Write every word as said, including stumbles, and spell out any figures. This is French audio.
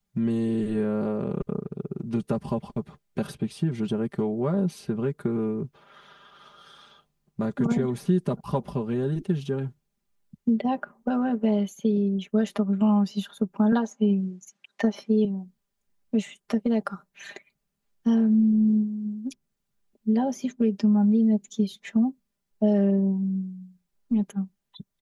Mais euh, de ta propre perspective, je dirais que ouais, c'est vrai que, bah, que tu as Ouais, aussi ta propre réalité, je dirais. d'accord. Ouais, ouais, ben c'est, ouais, je te rejoins aussi sur ce point-là. C'est, c'est tout à fait, euh, ouais, je suis tout à fait d'accord. Euh, Là aussi, je voulais te demander une autre question. Euh, Attends.